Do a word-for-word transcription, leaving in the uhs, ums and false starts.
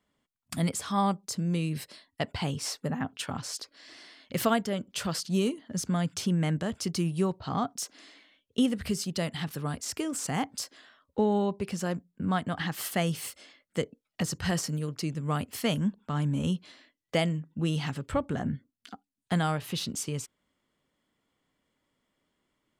And it's hard to move at pace without trust. If I don't trust you as my team member to do your part, either because you don't have the right skill set or because I might not have faith that as a person you'll do the right thing by me, then we have a problem and our efficiency is